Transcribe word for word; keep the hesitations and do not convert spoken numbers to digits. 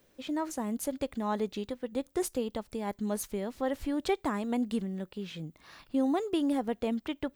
of science and technology to predict the state of the atmosphere for a future time and given location. Human beings have attempted to